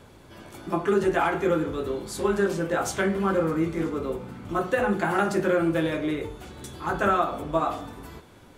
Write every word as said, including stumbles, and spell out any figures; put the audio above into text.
ಮಕ್ಕಳ ಜೊತೆ ಆಡ್ತಿರೋದಿರ್ಬೋದು, ಸೋಲ್ಜರ್ಸ್ ಜೊತೆ ಸ್ಟಂಟ್ ಮಾಡಿರೋ ರೀತಿ ಇರ್ಬೋದು, ಮತ್ತು ನಮ್ಮ ಕನ್ನಡ ಚಿತ್ರರಂಗದಲ್ಲಿ ಆಗಲಿ ಆ ಥರ ಒಬ್ಬ